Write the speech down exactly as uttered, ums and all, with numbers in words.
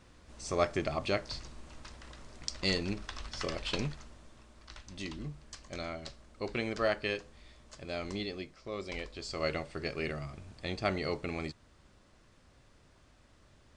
selected object in selection do, and uh, opening the bracket and then immediately closing it just so I don't forget later on. Anytime you open one of these